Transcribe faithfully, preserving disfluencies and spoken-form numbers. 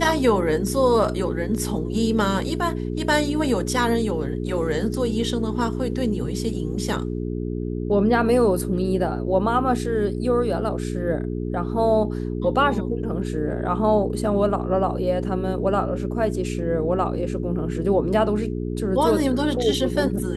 家有人做有人从医吗？一般一般因为有家人有人有人做医生的话，会对你有一些影响。我们家没有从医的，我妈妈是幼儿园老师，然后我爸是工程师，然后像我姥姥姥爷他们，我姥姥是会计师，我姥爷是工程师，就我们家都是就是做。哇，你们都是知识分子。